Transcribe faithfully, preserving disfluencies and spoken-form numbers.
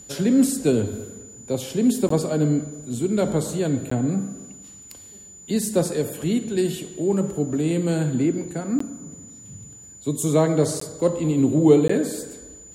Das Schlimmste, das Schlimmste, was einem Sünder passieren kann, ist, dass er friedlich ohne Probleme leben kann, sozusagen, dass Gott ihn in Ruhe lässt